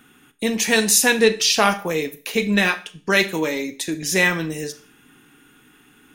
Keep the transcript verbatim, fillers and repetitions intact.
In Transcendent, Shockwave kidnapped Breakaway to examine his